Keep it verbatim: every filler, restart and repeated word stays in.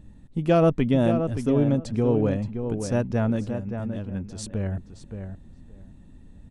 He got up again, got up as again, though he meant to go away, go but away, sat down again sat down in evident despair. despair.